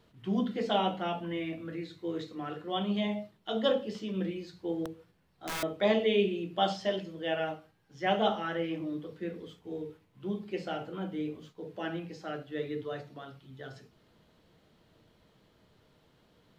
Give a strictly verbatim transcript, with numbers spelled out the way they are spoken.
दूध के साथ आपने मरीज़ को इस्तेमाल करवानी है। अगर किसी मरीज़ को पहले ही पस सेल्स वगैरह ज़्यादा आ रहे हों तो फिर उसको दूध के साथ ना दे, उसको पानी के साथ जो है ये दवा इस्तेमाल की जा सकती है।